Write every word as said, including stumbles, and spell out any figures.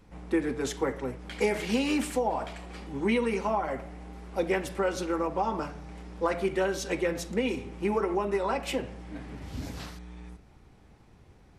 did it this quickly. If he fought really hard against President Obama, like he does against me, he would have won the election.